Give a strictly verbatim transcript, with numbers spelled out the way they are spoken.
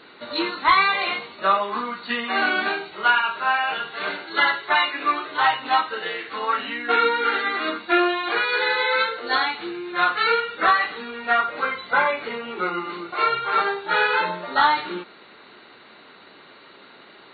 You've had it. No routine. Laugh at us. Let Frank and Ruth lighten up the day for you. Lighten up. Brighten up with Frank and Ruth. Lighten